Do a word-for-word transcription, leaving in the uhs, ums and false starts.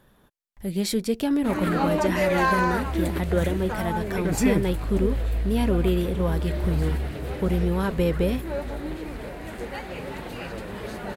Gĩcunjĩ kĩa mĩrongo mũgwanja harĩ igana kĩa andũ arĩa maikaraga kaunti ya Nakuru nĩ a rũrĩrĩ rwa Gĩkũyũ. Ũrĩmi wa mbembe